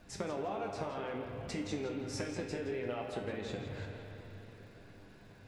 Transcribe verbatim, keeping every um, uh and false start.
Spent a lot of time teaching them sensitivity and observation.